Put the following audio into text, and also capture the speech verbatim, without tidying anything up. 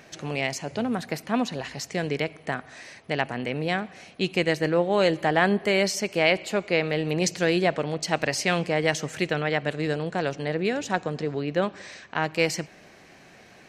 Comunidades autónomas que estamos en la gestión directa de la pandemia y que, desde luego, el talante ese que ha hecho que el ministro Illa, por mucha presión que haya sufrido, no haya perdido nunca los nervios, ha contribuido a que se